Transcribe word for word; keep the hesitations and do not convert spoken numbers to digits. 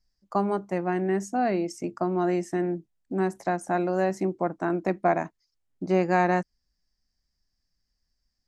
cómo te va en eso y si, como dicen, nuestra salud es importante para llegar a